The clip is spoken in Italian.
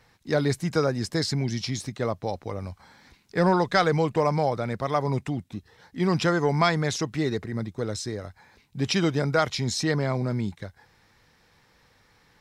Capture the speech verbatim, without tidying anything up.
e allestita dagli stessi musicisti che la popolano. Era un locale molto alla moda, ne parlavano tutti. Io non ci avevo mai messo piede prima di quella sera. Decido di andarci insieme a un'amica.